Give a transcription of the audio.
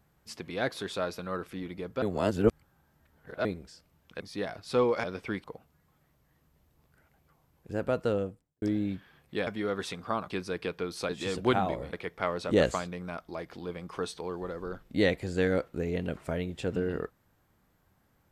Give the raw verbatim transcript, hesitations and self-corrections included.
needs to be exercised in order for you to get better. Why is it wings? Yeah. So uh, the three cool. Is that about the three? Yeah. Have you ever seen Chronicle? Kids that get those sites, it wouldn't power. be psychic powers after yes. finding that like living crystal or whatever. Yeah, because they're they end up fighting each other.